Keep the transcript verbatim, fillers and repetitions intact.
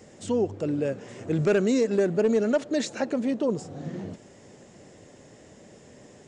سوق البرميل البرميل النفط ماش تتحكم فيه تونس.